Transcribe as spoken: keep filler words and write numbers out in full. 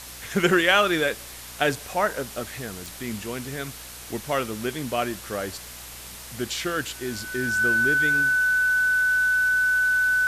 The reality that as part of, of him, as being joined to him, we're part of the living body of Christ. The church is is the living